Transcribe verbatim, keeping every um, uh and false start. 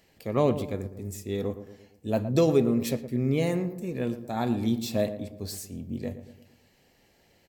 archeologica del pensiero. Laddove non c'è più niente, in realtà lì c'è il possibile.